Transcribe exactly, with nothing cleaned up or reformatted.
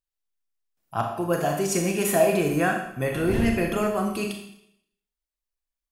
आपको बताते चले कि साइड एरिया मेट्रो हिल में पेट्रोल पंप के